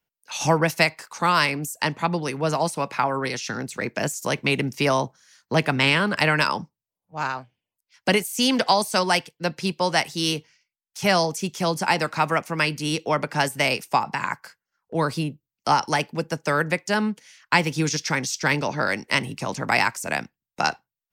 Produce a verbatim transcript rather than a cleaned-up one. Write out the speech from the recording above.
horrific crimes and probably was also a power reassurance rapist, like made him feel like a man. I don't know. Wow. But it seemed also like the people that he killed, he killed to either cover up from I D or because they fought back. Or he, uh, like with the third victim, I think he was just trying to strangle her and, and he killed her by accident. But